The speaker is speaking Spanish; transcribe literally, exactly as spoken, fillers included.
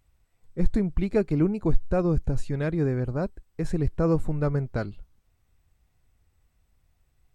Esto implica que el único estado estacionario de verdad es el estado fundamental.